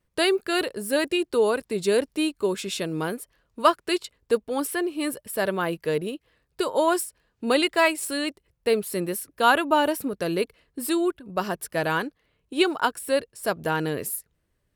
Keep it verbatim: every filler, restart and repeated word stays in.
تٔمۍ کٔر ذٲتی طور تجٲرتی کوٗششن منٛز وقتٕچ تہٕ پونٛسن ہٕنٛز سرمایہٕ کٲری تہٕ اوس ملکایہ سۭتۍ تٔمۍ سٕنٛدِس کارٕبارس مُتعلق زیوٗٹھ بحث کران یِم اکثر سپدان ٲسۍ۔